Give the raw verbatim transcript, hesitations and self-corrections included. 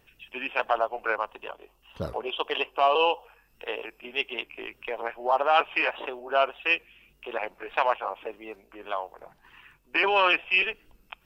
se utilizan para la compra de materiales. Claro. Por eso que el Estado eh, tiene que, que, que resguardarse y asegurarse que las empresas vayan a hacer bien, bien la obra. Debo decir